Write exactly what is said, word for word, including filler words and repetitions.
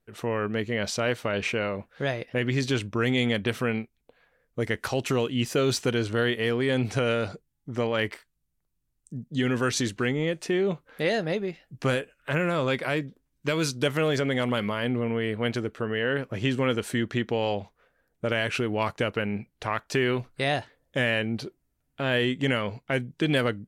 for making a sci-fi show. Right. Maybe he's just bringing a different, like a cultural ethos that is very alien to the like universe he's bringing it to. Yeah, maybe. But I don't know. Like I, that was definitely something on my mind when we went to the premiere. Like he's one of the few people that I actually walked up and talked to. Yeah. And I, you know, I didn't have a